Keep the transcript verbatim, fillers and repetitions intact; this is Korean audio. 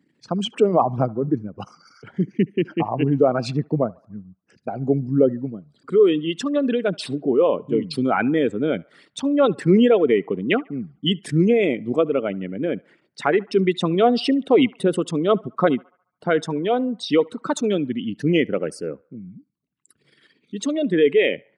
삼십 점이면 아무도 안 건드리나 봐. 아무 일도 안 하시겠구만. 난공불락이구만. 그리고 이 청년들을 일단 주고요. 여기 음. 주는 안내에서는 청년 등이라고 되어 있거든요. 음. 이 등에 누가 들어가 있냐면은 자립준비 청년, 쉼터 입퇴소 청년, 북한 이탈 청년, 지역 특화 청년들이 이 등에 들어가 있어요. 음. 이 청년들에게